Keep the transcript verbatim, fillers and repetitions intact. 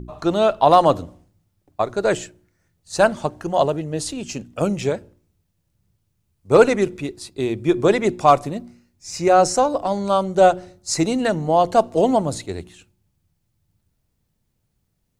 hakkını alamadın. Arkadaş, sen hakkımı alabilmesi için önce böyle bir böyle bir partinin siyasal anlamda seninle muhatap olmaması gerekir.